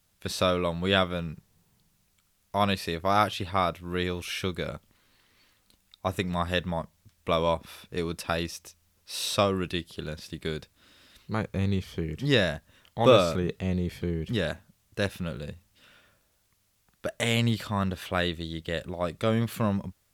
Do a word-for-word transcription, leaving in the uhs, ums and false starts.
for so long. We haven't. Honestly, if I actually had real sugar, I think my head might blow off. It would taste so ridiculously good. Like any food. Yeah. Honestly, but, any food. Yeah, definitely. But any kind of flavour you get, like going from